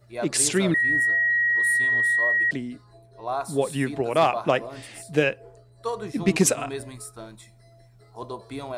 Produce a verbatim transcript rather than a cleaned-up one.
extremely what you brought up, like that, because I,